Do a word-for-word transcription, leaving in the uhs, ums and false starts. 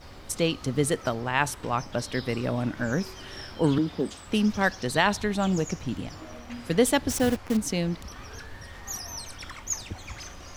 state to visit the last blockbuster video on Earth, or research theme park disasters on Wikipedia. For this episode of Consumed,